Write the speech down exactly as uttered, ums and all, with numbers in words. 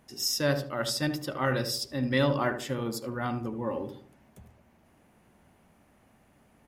set are sent to artists and mail art shows around the world.